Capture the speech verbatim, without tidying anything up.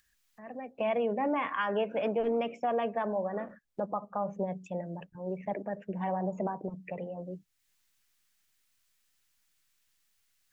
Sir मैं कह रही हूँ ना, मैं आगे से जो नेक्स्ट वाला एग्जाम होगा ना, मैं पक्का उसमें अच्छे नंबर लाऊंगी सर। बस घर वालों से बात मत करिए अभी।